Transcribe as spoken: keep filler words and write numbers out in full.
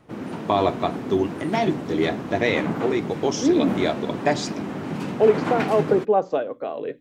palkattuun näyttelijättäreen. Oliko Ossilla mm. tietoa tästä? Oliko tämä Aubrey Plaza, joka oli